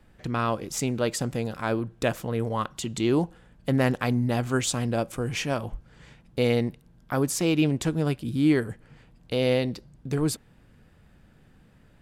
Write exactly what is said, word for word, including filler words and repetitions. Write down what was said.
them out. It seemed like something I would definitely want to do. And then I never signed up for a show. And I would say it even took me like a year. And there was